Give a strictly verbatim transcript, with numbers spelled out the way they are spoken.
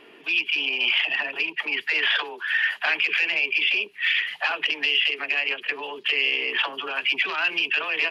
ritmi, ritmi spesso anche frenetici, altri invece magari altre volte sono durati più anni, però in realtà